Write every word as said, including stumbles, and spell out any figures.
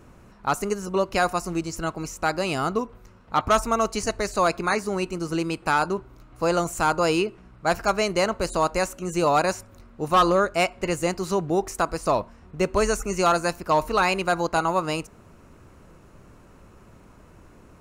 Assim que desbloquear, eu faço um vídeo ensinando como está ganhando. A próxima notícia, pessoal, é que mais um item dos limitados foi lançado aí. Vai ficar vendendo, pessoal, até as quinze horas. O valor é trezentos Robux, tá, pessoal? Depois das quinze horas vai ficar offline e vai voltar novamente.